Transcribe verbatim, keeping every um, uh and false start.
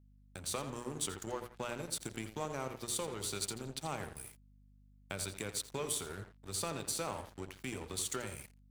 and some moons or dwarf planets could be flung out of the solar system entirely. As it gets closer, the sun itself would feel the strain.